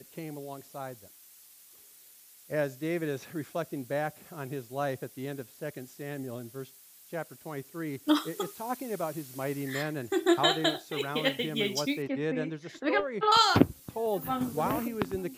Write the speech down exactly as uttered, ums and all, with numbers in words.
that came alongside them. As David is reflecting back on his life at the end of Second Samuel in verse chapter twenty-three, it, it's talking about his mighty men and how they surrounded him and what they did. And there's a story told while he was in the